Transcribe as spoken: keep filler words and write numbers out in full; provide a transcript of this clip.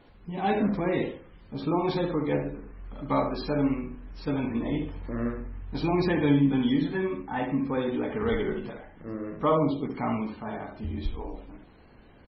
Yeah, I can play it as long as I forget about the seven, seven and eight. Mm-hmm. As long as I don't, don't use them, I can play it like a regular guitar. Mm-hmm. Problems would come if I have to use all of them.